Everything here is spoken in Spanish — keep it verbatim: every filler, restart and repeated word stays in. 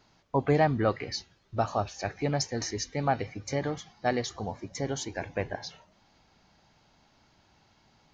Opera en bloques, bajo abstracciones del sistema de ficheros tales como ficheros y carpetas.